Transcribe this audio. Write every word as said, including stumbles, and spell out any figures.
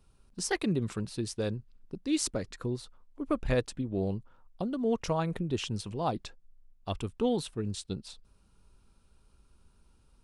The second inference is, then, that these spectacles were prepared to be worn under more trying conditions of light, out of doors for instance.